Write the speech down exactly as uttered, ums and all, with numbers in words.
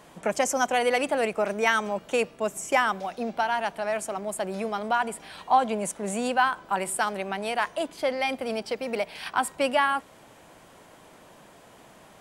Il processo naturale della vita lo ricordiamo che possiamo imparare attraverso la mostra di Human Bodies. Oggi in esclusiva Alessandro in maniera eccellente ed ineccepibile ha spiegato